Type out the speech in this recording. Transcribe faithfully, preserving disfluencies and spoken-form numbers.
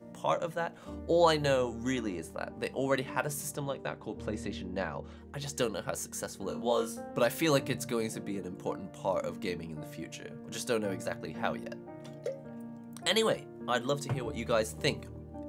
part of that. All I know really is that they already had a system like that called PlayStation Now. I just don't know how successful it was, but I feel like it's going to be an important part of gaming in the future. I just don't know exactly how yet. Anyway, I'd love to hear what you guys think.